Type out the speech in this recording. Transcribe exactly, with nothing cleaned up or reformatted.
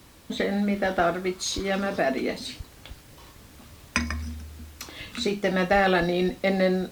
sen mitä tarvitsin ja mä pärjäsin. Sitten mä täällä niin ennen